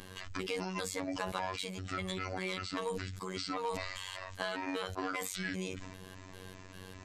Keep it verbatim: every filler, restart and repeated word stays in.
perché non siamo capaci di prendere, siamo piccoli, siamo uh, ragazzini.